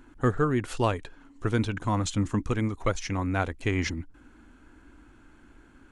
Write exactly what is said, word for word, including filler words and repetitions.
Her hurried flight prevented Coniston from putting the question on that occasion.